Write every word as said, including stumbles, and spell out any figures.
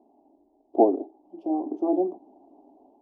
Porter. Jordan.